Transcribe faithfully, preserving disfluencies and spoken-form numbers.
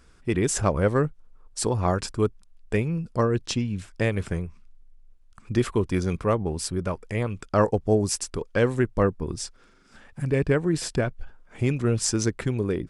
It is, however, so hard to attain or achieve anything. Difficulties and troubles without end are opposed to every purpose, and at every step hindrances accumulate,